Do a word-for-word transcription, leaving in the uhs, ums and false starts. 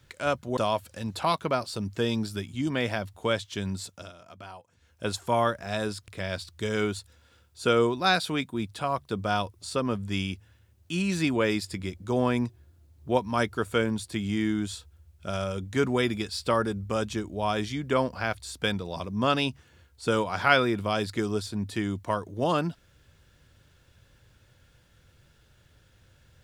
up off and talk about some things that you may have questions uh, about as far as cast goes. So last week we talked about some of the easy ways to get going, what microphones to use, a uh, good way to get started budget-wise. You don't have to spend a lot of money, so I highly advise go listen to part one.